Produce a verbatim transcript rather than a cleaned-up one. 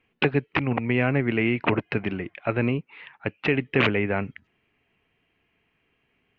புத்தகத்தின் உண்மையான விலையைக் கொடுத்ததில்லை. அதனை அச்சடித்த விலைதான்.